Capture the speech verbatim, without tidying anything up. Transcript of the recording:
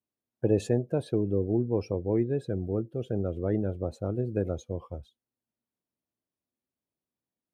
Presenta pseudobulbos ovoides envueltos en las vainas basales de las hojas.